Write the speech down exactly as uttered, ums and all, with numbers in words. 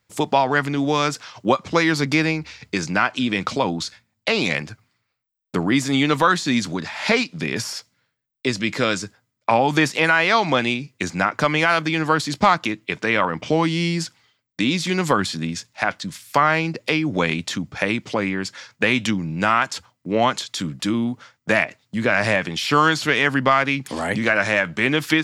football revenue was, what players are getting is not even close. And the reason universities would hate this is because all this N I L money is not coming out of the university's pocket. If they are employees, these universities have to find a way to pay players. They do not want to do that. You got to have insurance for everybody. Right. You got to have benefits